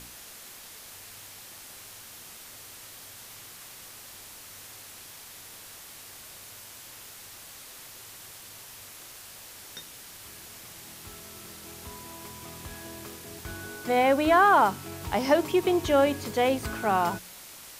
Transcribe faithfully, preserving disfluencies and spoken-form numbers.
There we are. I hope you've enjoyed today's craft.